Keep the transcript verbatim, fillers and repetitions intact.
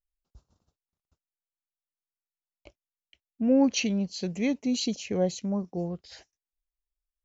мученица две тысячи восьмой год